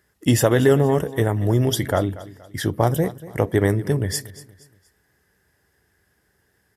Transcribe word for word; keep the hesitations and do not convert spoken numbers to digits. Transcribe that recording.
Isabel Leonor era muy musical y su padre propiamente un escriba.